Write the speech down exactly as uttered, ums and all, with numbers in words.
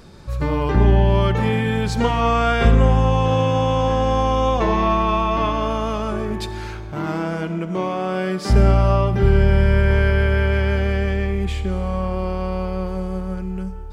The Lord is my light and my salvation.